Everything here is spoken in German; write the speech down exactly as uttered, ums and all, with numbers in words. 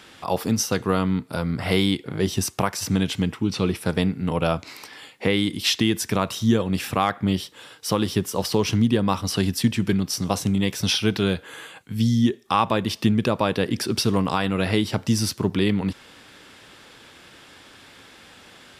auf Instagram, ähm, hey, welches Praxismanagement-Tool soll ich verwenden oder hey, ich stehe jetzt gerade hier und ich frage mich, soll ich jetzt auf Social Media machen, soll ich jetzt YouTube benutzen, was sind die nächsten Schritte, wie arbeite ich den Mitarbeiter X Y ein oder hey, ich habe dieses Problem und ich